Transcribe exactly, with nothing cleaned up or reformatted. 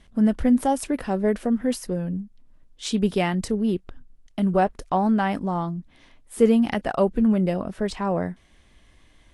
When the princess recovered from her swoon, she began to weep, and wept all night long, sitting at the open window of her tower.